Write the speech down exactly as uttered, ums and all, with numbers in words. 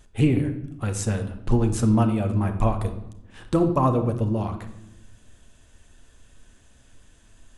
"Here," I said, pulling some money out of my pocket. "Don't bother with the lock."